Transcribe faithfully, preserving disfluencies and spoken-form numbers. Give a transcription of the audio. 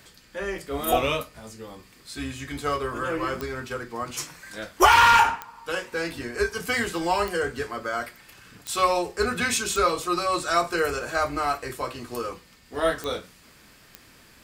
Hey, what's going on? What up? How's it going? See, as you can tell, they're a very lively, energetic bunch. Yeah. Th thank you. It, it figures the long hair would get my back. So, introduce yourselves for those out there that have not a fucking clue. We're Ironclad.